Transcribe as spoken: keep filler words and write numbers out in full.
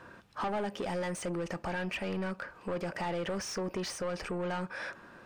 Ha valaki ellenszegült a parancsainak, vagy akár egy rossz szót is szólt róla,